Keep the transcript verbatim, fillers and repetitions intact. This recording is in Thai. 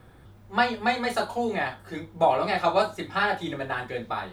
ไม่ไม่ไม่สักครู่ไงคือบอกแล้วไงครับว่าสิบห้านาทีมันนานเกินไป